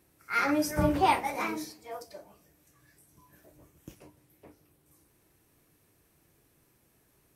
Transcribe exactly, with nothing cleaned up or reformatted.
I'm just doing it, but I'm still doing it.